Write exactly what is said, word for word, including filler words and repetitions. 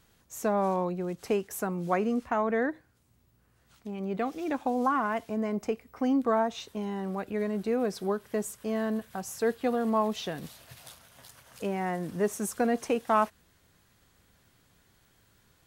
So you would take some whiting powder, and you don't need a whole lot, and then take a clean brush, and what you're going to do is work this in a circular motion. And this is going to take off